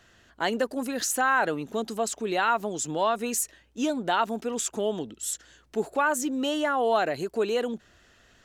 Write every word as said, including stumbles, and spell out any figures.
Ainda conversaram enquanto vasculhavam os móveis e andavam pelos cômodos. Por quase meia hora recolheram